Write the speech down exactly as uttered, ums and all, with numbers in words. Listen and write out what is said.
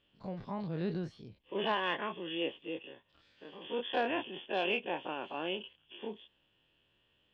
comprendre le dossier. Faut que j'en rencontre, faut que j'y explique. Là. Faut que tu connaisses l'historique de la cent cinq. Faut que